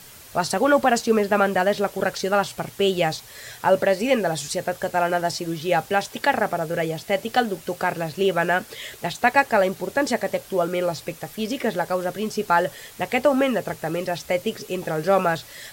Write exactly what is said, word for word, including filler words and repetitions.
La segona operació més demandada és la correcció de les parpelles. El president de la Societat Catalana de Cirurgia Plàstica, Reparadora i Estètica, el doctor Carles Líbana, destaca que la importància que té actualment l'aspecte físic és la causa principal d'aquest augment de tractaments estètics entre els homes.